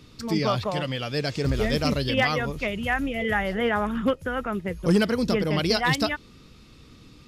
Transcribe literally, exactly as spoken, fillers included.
Tías, quiero mi heladera, quiero mi heladera, yo Reyes Magos. Yo quería mi heladera bajo todo concepto. Oye, una pregunta, pero María, esta,